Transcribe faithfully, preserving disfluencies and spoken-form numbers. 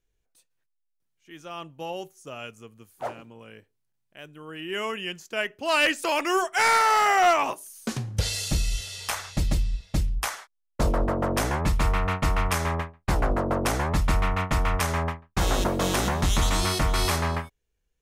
She's on both sides of the family. And the reunions take place on her ass!